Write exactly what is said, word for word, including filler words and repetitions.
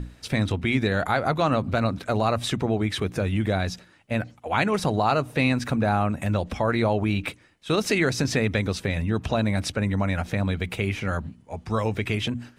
fans will be there. I, I've gone to, been on a lot of Super Bowl weeks with uh, you guys, and I notice a lot of fans come down and they'll party all week. So let's say you're a Cincinnati Bengals fan and you're planning on spending your money on a family vacation or a bro vacation.